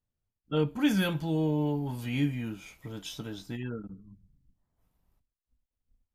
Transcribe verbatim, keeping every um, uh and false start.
Ah, por exemplo, vídeos, projetos três D.